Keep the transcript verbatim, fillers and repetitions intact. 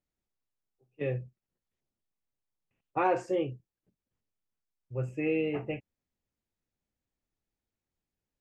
O quê? Ah, sim. Você tem.